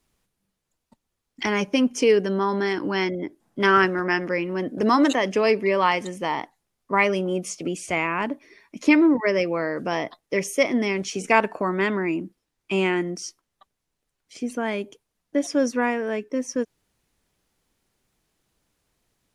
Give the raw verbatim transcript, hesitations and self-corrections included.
And I think too, the moment when, now I'm remembering, when the moment that Joy realizes that Riley needs to be sad, I can't remember where they were, but they're sitting there and she's got a core memory and she's like, this was Riley, like this was